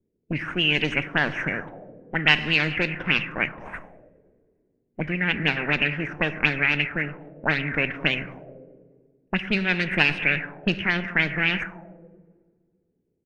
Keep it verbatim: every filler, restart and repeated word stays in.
We see it as a falsehood, and that we are good Catholics. I do not know whether he spoke ironically or in good faith. A few moments after, he called for a glass